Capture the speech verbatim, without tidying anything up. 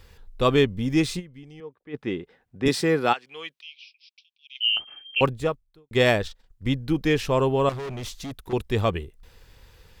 তবে বিদেশি বিনিয়োগ পেতে দেশের রাজনৈতিক সুষ্ঠু পরিবেশ, পর্যাপ্ত গ্যাস, বিদ্যুতের সরবরাহ নিশ্চিত করতে হবে।